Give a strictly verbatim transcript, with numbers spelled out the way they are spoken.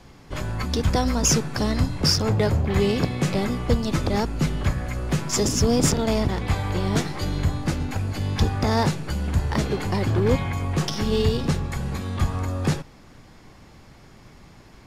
Kita masukkan soda kue dan penyedap sesuai selera ya. Kita aduk-aduk. Oke.